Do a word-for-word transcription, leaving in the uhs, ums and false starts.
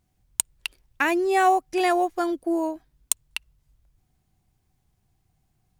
Anyiawo klẽ woƒe ŋkuwo.